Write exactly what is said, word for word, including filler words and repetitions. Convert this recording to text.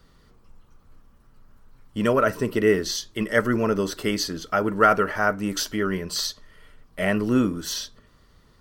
You know what I think it is? In every one of those cases, I would rather have the experience and lose